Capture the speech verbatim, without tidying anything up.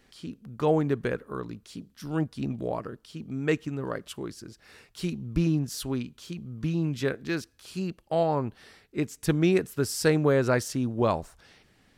Keep going to bed early. Keep drinking water. Keep making the right choices. Keep being sweet. Keep being gentle. Just keep on. It's to me, it's the same way as I see wealth.